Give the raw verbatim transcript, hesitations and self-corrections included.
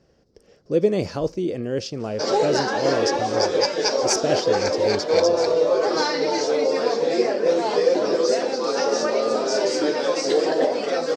Living a healthy and nourishing life doesn't always come easy, especially in today's present.